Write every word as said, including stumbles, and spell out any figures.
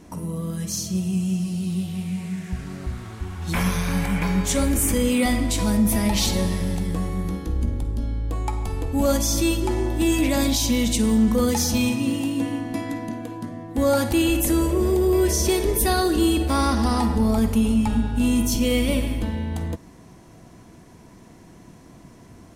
过隙，洋装虽然穿在身，我心依然是中国心。我的祖先早已把我的一切